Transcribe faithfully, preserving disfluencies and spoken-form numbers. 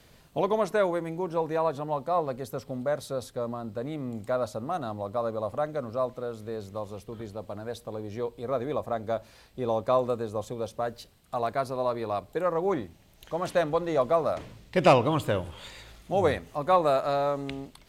Hola, com esteu? Benvinguts al Diàlegs amb l'Alcalde, aquestes converses que mantenim cada setmana amb l'alcalde de Vilafranca, nosaltres des dels estudis de Penedès Televisió i Ràdio Vilafranca i l'alcalde des del seu despatx a la Casa de la Vila. Pere Regull, com estem? Bon dia, alcalde. Què tal? Com esteu? Molt bé. Alcalde,